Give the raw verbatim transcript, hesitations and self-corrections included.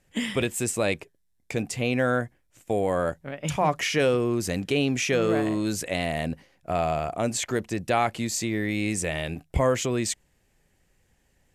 but it's this like container for right. talk shows and game shows right. and uh, unscripted docuseries and partially